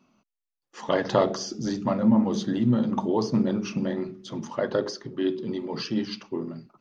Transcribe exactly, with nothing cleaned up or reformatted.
Freitags sieht man immer Muslime in großen Menschenmengen zum Freitagsgebet in die Moschee strömen.